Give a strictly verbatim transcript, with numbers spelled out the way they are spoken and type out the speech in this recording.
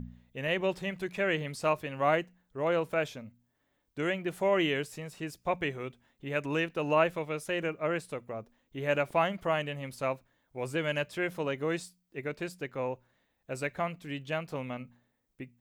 enabled him to carry himself in right, royal fashion. During the four years since his puppyhood, he had lived the life of a sated aristocrat. He had a fine pride in himself, was even a trifle egoist, egotistical as a country gentleman, be